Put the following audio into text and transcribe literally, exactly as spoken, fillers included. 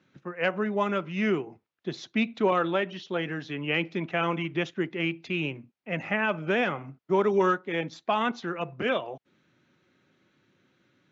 for every one of you to speak to our legislators in Yankton County District eighteen and have them go to work and sponsor a bill